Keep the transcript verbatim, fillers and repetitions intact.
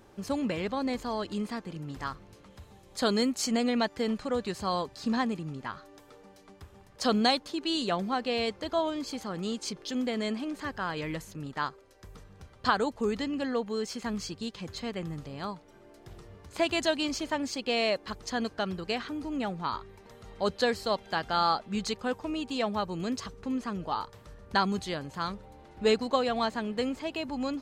방송 멜번에서 인사드립니다. 저는 진행을 맡은 프로듀서 김하늘입니다. 전날 티비 영화계에 뜨거운 시선이 집중되는 행사가 열렸습니다. 바로 골든글로브 시상식이 개최됐는데요. 세계적인 시상식에 박찬욱 감독의 한국 영화, 어쩔 수 없다가 뮤지컬 코미디 영화 부문 작품상과 나무주연상, 외국어 영화상 등 세 개 부문